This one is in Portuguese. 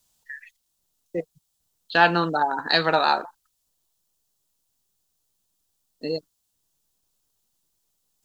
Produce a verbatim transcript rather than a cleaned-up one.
Já não dá, é verdade. É.